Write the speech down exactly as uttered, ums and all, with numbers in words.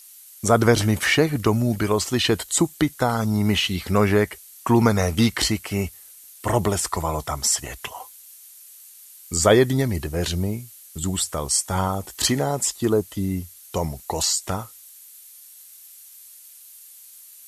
Za dveřmi všech domů bylo slyšet cupitání myších nožek, tlumené výkřiky, probleskovalo tam světlo. Za jedněmi dveřmi zůstal stát třináctiletý Tom Costa